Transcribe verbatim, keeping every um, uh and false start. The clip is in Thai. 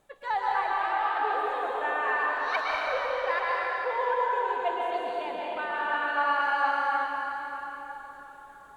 เกินไปที่สุดอ่ะพูดดีเป็นสิ่งเก็บปาก